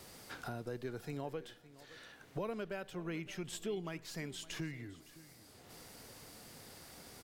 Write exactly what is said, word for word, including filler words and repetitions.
Uh, they did a thing of it. What I'm about to read should still make sense to you.